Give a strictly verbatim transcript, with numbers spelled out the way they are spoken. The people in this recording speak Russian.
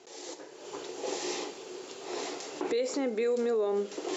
песня bill melon